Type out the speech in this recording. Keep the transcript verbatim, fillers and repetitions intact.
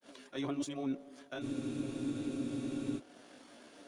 أيها المسلمون أن